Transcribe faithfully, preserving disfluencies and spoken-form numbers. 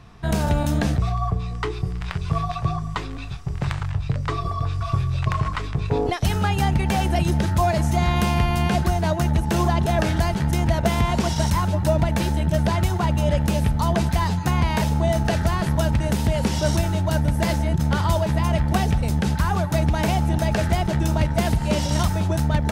Now in my younger days I used to board a shag. When I went to school I carried lunch in the bag with the apple for my teacher, cause I knew I'd get a kiss. Always got mad when the class was dismissed, but when it was a session I always had a question. I would raise my hand to make a step through my desk and help me with my